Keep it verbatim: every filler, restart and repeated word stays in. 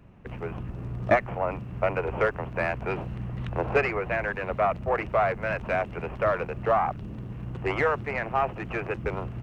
which was excellent under the circumstances. The city was entered in about forty-five minutes after the start of the drop. The European hostages had been